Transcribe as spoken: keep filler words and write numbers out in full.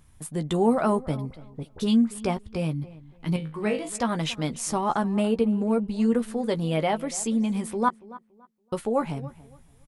As the door opened, the king stepped in, and in great astonishment saw a maiden more beautiful than he had ever seen in his life before him.